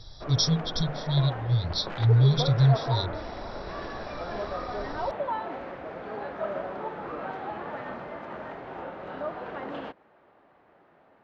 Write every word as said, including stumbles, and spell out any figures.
The troops took flight at once, and most of them fled.